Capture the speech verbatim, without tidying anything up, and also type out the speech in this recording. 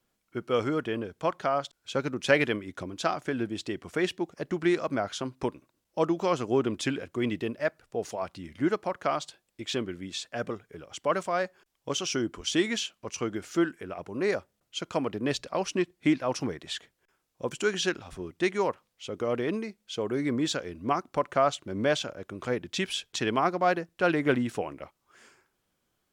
bør høre denne podcast, så kan du tagge dem i kommentarfeltet, hvis det er på Facebook, at du bliver opmærksom på den. Og du kan også råde dem til at gå ind i den app, hvorfra de lytter podcast, eksempelvis Apple eller Spotify, og så søge på Sikkes og trykke følg eller abonner, så kommer det næste afsnit helt automatisk. Og hvis du ikke selv har fået det gjort, så gør det endelig, så du ikke misser en markpodcast med masser af konkrete tips til det markarbejde, der ligger lige foran dig.